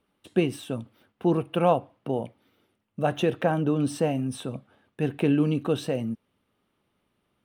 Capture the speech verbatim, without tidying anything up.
Spesso, purtroppo, va cercando un senso, perché è l'unico sen